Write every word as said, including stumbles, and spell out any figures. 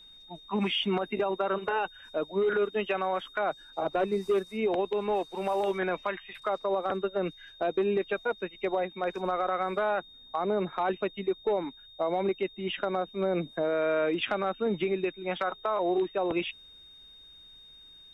кылмыш ишинин материалдарында күбөлөрдүн жана башка далилдерди одоно бурмалоо менен фальсификаталагандыгын белгилеп жатат. Текебаевдин айтымына караганда анын Альфа Телеком мамлекеттик ишканасынын ишканасынын жеңилдетилген шартта Орусиялык иш